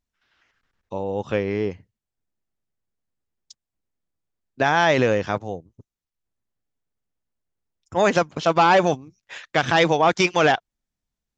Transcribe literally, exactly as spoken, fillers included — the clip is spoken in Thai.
โอเคได้เลยครับผมโอ้ยสบสบายผมกับใครผมเอาจริงหมดแหละ